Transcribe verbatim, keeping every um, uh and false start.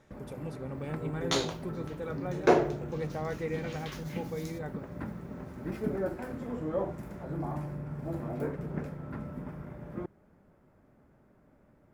escuchar música. No puedes animar el tú que fuiste a la playa porque estaba queriendo relajarte un poco ahí.